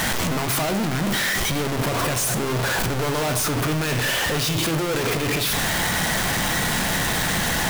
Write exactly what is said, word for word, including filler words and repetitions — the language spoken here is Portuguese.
não falho, não é? E eu no podcast do, do Golo Lado sou o primeiro agitador a querer que as